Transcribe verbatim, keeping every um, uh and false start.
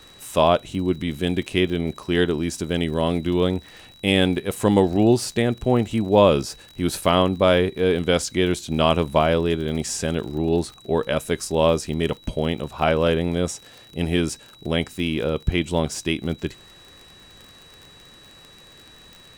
thought he would be vindicated and cleared at least of any wrongdoing. And from a rules standpoint, he was. He was found by uh, investigators to not have violated any Senate rules or ethics laws. He made a point of highlighting this in his lengthy uh, page-long statement that